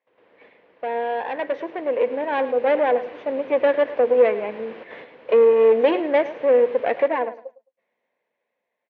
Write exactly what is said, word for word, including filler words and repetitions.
فأنا باشوف إن الإدمان على الموبايل وعلى السوشيال ميديا ده غير طبيعي يعني آآ ليه الناس تبقى كده على السوشيال